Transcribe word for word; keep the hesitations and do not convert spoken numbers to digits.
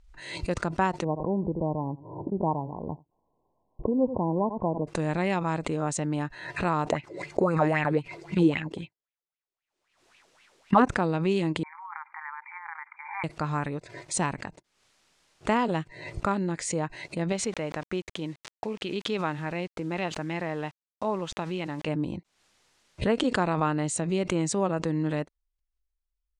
jotka päättyvät umpiperiään itäradalle. Kylissä on lakkautettuja rajavartioasemia Raate, Kuivajärvi, Viianki. Matkalla Viiankiin vuorottelevat järvet ja hiekkaharjut, särkät. Täällä kannaksia ja vesiteitä pitkin kulki ikivanha reitti mereltä merelle Oulusta Vienankemiin. Rekikaravaaneissa vietiin suolatynnyreet